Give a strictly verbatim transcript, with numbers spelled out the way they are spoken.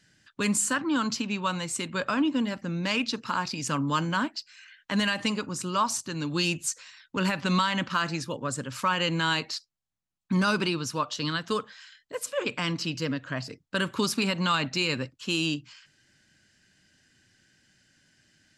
when suddenly on T V One they said, we're only going to have the major parties on one night. And then I think it was lost in the weeds. We'll have the minor parties. What was it? A Friday night. Nobody was watching. And I thought, that's very anti-democratic. But of course, we had no idea that key